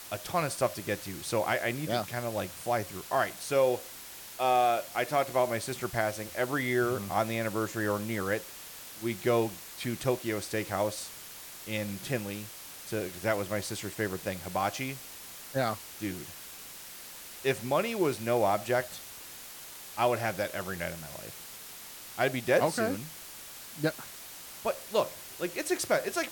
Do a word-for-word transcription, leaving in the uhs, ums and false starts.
a ton of stuff to get to. So I, I need yeah. to kind of like fly through. All right. So uh, I talked about my sister passing. Every year mm-hmm. on the anniversary or near it, we go to Tokyo Steakhouse in Tinley. To, cause that was my sister's favorite thing. Hibachi. Yeah. Dude. If money was no object, I would have that every night of my life. I'd be dead okay. soon. Yeah. But look, like it's expensive. It's like